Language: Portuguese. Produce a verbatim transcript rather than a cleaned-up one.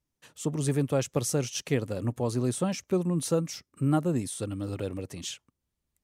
Sobre os eventuais parceiros de esquerda no pós-eleições, Pedro Nuno Santos, nada disso, Ana Madureira Martins.